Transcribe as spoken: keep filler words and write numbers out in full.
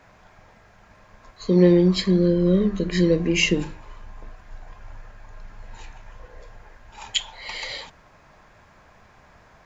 Söylemeni tak si napíšu.